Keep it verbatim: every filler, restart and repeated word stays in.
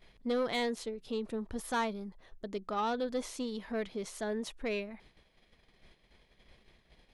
No answer came from Poseidon, but the god of the sea heard his son's prayer.